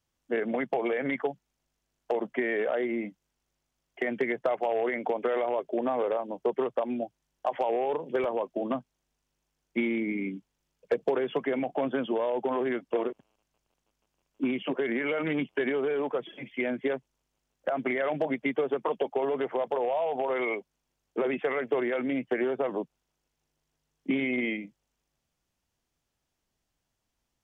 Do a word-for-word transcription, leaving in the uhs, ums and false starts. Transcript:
eh, muy polémico, porque hay gente que está a favor y en contra de las vacunas, ¿verdad? Nosotros estamos a favor de las vacunas y es por eso que hemos consensuado con los directores y sugerirle al Ministerio de Educación y Ciencias ampliar un poquitito ese protocolo que fue aprobado por el, la Vicerrectoría del Ministerio de Salud. Y